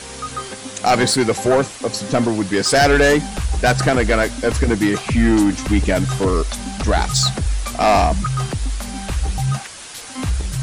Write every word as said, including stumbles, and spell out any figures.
Obviously, the fourth of September would be a Saturday. That's kind of gonna that's gonna be a huge weekend for drafts. Um,